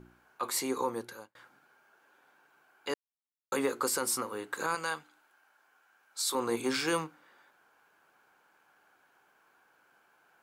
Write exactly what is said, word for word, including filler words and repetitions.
аксиометра. Это проверка сенсорного экрана, сонный режим,